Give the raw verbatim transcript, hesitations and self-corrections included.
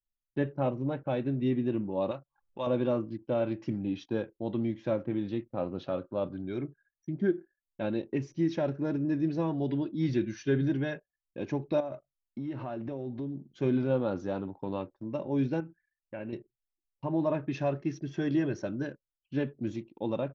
rap tarzına kaydım diyebilirim bu ara. Bu ara birazcık daha ritimli, işte modumu yükseltebilecek tarzda şarkılar dinliyorum. Çünkü yani eski şarkıları dinlediğim zaman modumu iyice düşürebilir ve ya çok da iyi halde olduğum söylenemez yani bu konu hakkında. O yüzden yani tam olarak bir şarkı ismi söyleyemesem de rap müzik olarak